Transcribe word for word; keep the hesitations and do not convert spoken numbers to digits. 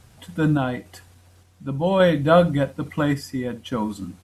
To the night, the boy dug at the place he had chosen.